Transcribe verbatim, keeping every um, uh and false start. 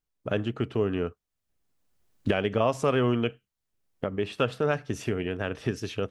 Bence kötü oynuyor. Yani Galatasaray oyunda ya Beşiktaş'tan herkes iyi oynuyor neredeyse şu an.